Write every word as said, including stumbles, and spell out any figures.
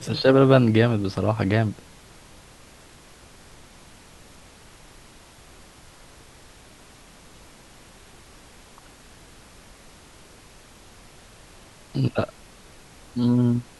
بس الشاي بلبن جامد بصراحة، جامد. لا. مم.